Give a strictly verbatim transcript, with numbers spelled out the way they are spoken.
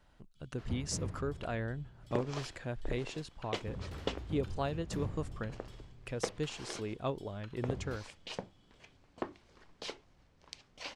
the piece of curved iron out of his capacious pocket. He applied it to a hoofprint conspicuously outlined in the turf.